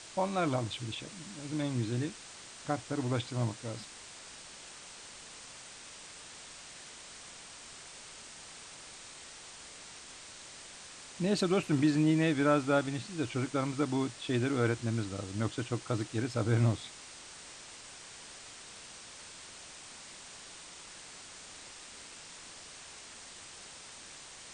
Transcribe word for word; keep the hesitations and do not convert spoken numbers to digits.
Onlarla alışveriş yapmak lazım. En güzeli kartları bulaştırmamak lazım. Neyse dostum, biz yine biraz daha bilinçliyiz de çocuklarımıza bu şeyleri öğretmemiz lazım. Yoksa çok kazık yeriz, haberin olsun.